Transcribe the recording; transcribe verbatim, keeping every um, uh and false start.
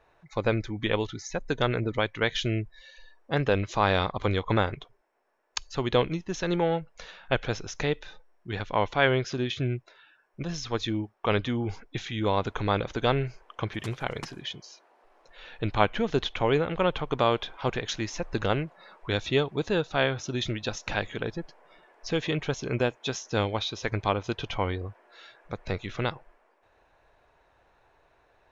for them to be able to set the gun in the right direction and then fire upon your command. So we don't need this anymore. I press escape. We have our firing solution. And this is what you're gonna do if you are the commander of the gun, computing firing solutions. In part two of the tutorial, I'm gonna talk about how to actually set the gun we have here with the fire solution we just calculated. So if you're interested in that, just uh, watch the second part of the tutorial. But thank you for now.